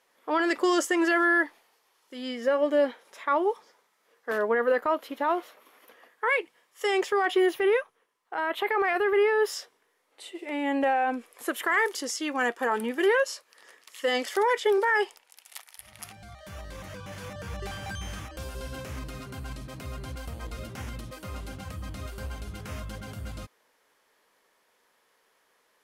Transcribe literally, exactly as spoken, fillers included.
One of the coolest things ever, the Zelda towel, or whatever they're called, tea towels. Alright, thanks for watching this video. Uh, check out my other videos, and um, subscribe to see when I put out new videos. Thanks for watching, bye!